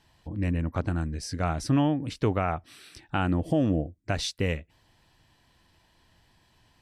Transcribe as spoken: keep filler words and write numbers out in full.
年齢の方なんですが、その人があの本を出して、